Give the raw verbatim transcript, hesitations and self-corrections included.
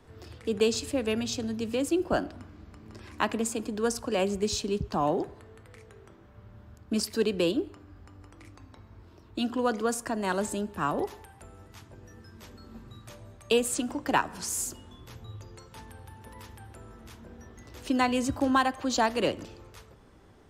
e deixe ferver mexendo de vez em quando. Acrescente duas colheres de xilitol, misture bem, inclua duas canelas em pau e cinco cravos. Finalize com o maracujá grande.